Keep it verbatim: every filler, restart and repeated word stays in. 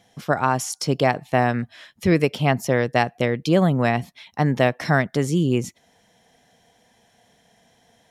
for us to get them through the cancer that they're dealing with and the current disease.